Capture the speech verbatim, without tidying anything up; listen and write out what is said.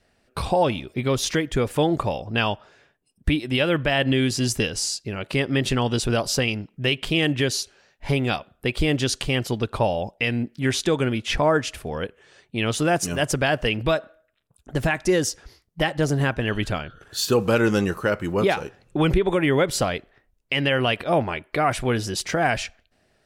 call you. It goes straight to a phone call. Now, the other bad news is this. You know, I can't mention all this without saying they can just hang up. They can just cancel the call, and you're still going to be charged for it. You know, so that's yeah. that's a bad thing. But the fact is, that doesn't happen every time. Still better than your crappy website. Yeah. When people go to your website and they're like, oh my gosh, what is this trash?